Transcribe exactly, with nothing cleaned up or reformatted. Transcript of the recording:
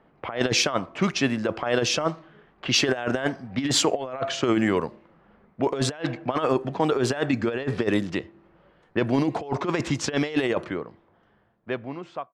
paylaşan, Türkçe dilde paylaşan kişilerden birisi olarak söylüyorum. Bu özel, bana bu konuda özel bir görev verildi. Ve bunu korku ve titremeyle yapıyorum. Ve bunu sak